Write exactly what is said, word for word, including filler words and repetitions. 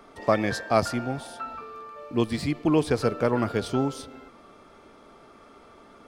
panes ácimos. Los discípulos se acercaron a Jesús